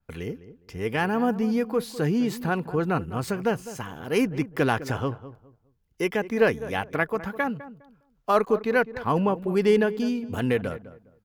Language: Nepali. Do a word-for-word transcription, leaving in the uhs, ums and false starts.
ले ठेगानामा दिइएको सही स्थान खोज्न नसक्दा साह्रै दिक्क लाग्छ हौ। एकातिर यात्राको थकान, अर्कोतिर ठाउँमा पुगिँदैन कि भन्ने डर।